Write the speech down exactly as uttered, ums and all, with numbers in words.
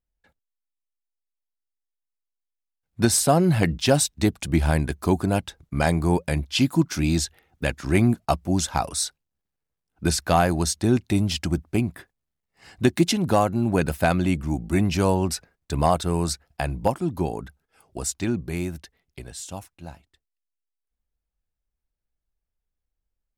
The sun had just dipped behind the coconut, mango and chiku trees that ring Appu's house. The sky was still tinged with pink. The kitchen garden where the family grew brinjals, tomatoes and bottle gourd was still bathed in a soft light.